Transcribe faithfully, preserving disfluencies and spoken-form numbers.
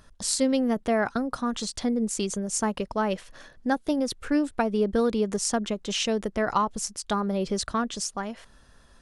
Assuming that there are unconscious tendencies in the psychic life, nothing is proved by the ability of the subject to show that their opposites dominate his conscious life.